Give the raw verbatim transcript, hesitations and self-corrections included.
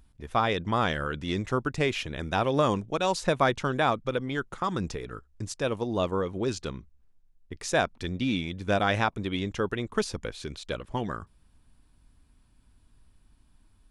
If I admire the interpretation and that alone, what else have I turned out but a mere commentator instead of a lover of wisdom? Except, indeed, that I happen to be interpreting Chrysippus instead of Homer.